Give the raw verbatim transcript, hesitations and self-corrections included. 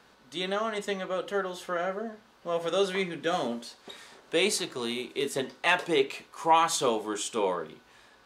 Do you know anything about Turtles Forever? Well, for those of you who don't, basically it's an epic crossover story.